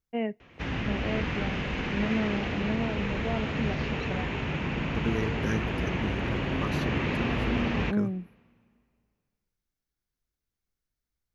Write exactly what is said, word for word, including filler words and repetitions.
أوقات، أوقات يعني، إنما إنما الموضوع على طول لأ بصراحة. طَب اللي يضايقِك يعني لو اتعصبتِ مثلًا أو كده؟ إمم.